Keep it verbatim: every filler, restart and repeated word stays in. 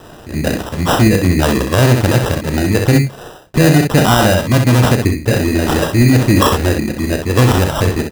عند الكوميسية لذلك الأكثر جماهيرية كانت على مدرسة التأويل اليقينة في شمال مدينة غزة.